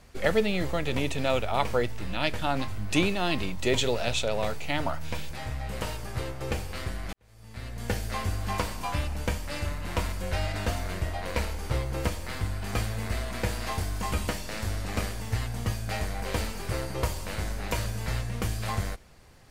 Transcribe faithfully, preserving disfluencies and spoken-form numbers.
Everything you're going to need to know to operate the Nikon D ninety digital S L R camera.